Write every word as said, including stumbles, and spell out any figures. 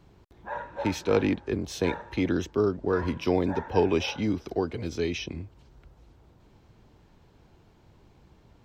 He studied in Saint Petersburg, where he joined the Polish Youth Organization.